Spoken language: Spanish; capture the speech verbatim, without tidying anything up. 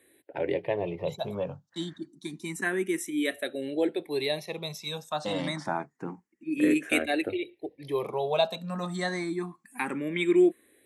Habría que analizar Exacto. primero. Y qui- quién sabe que si hasta con un golpe podrían ser vencidos fácilmente. Exacto. Y qué tal Exacto. que yo robo la tecnología de ellos, armo mi grupo